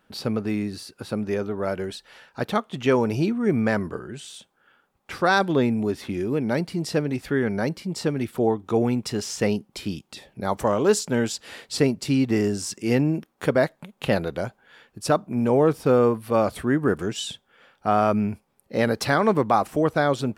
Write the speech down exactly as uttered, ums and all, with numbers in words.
some of these, some of the other writers. I talked to Joe, and he remembers traveling with you in nineteen seventy-three or nineteen seventy-four, going to Saint Tite. Now, for our listeners, Saint Tite is in Quebec, Canada. It's up north of uh, Three Rivers, um, and a town of about four thousand